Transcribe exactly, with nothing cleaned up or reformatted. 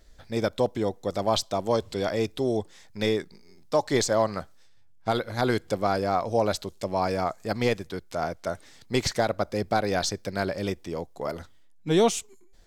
niitä top-joukkueita vastaan voittoja ei tule, niin toki se on hälyttävää ja huolestuttavaa ja, ja mietityttää, että miksi Kärpät ei pärjää sitten näille eliittijoukkueille. No jos